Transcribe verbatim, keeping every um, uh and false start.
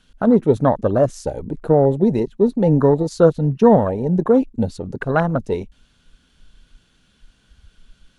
and it was not the less so because with it was mingled a certain joy in the greatness of the calamity.